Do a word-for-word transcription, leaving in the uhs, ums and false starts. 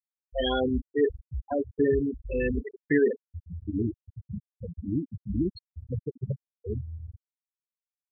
and it has been an experience.